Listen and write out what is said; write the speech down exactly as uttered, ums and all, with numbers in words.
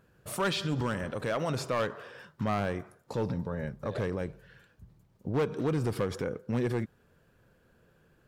Fresh new brand. Okay, I want to start my clothing brand. Okay, yeah. like what what is the first step? When if it